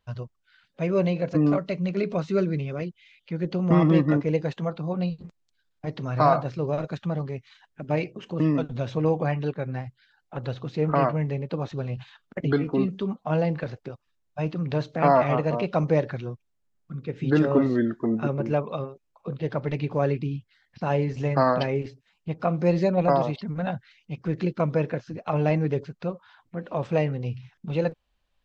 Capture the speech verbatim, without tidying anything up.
दो। भाई वो नहीं कर सकता, हम्म और टेक्निकली पॉसिबल भी नहीं है भाई, क्योंकि तुम हम्म वहां पे हम्म एक हम्म अकेले कस्टमर तो हो नहीं भाई, तुम्हारे पास हाँ दस लोग और कस्टमर होंगे। अब भाई उसको हम्म दसों लोगों को हैंडल करना है और दस को सेम हाँ ट्रीटमेंट देने तो पॉसिबल नहीं है। बट ये बिल्कुल चीज तुम ऑनलाइन कर सकते हो भाई, तुम दस पैंट हाँ हाँ ऐड हाँ करके कंपेयर कर लो, उनके बिल्कुल फीचर्स, बिल्कुल बिल्कुल मतलब अ, उनके कपड़े की क्वालिटी, साइज, लेंथ, हाँ प्राइस, ये कंपैरिजन वाला जो हाँ सिस्टम है ना, ये क्विकली कंपेयर कर सकते ऑनलाइन भी देख सकते हो, बट ऑफलाइन में नहीं। मुझे लगता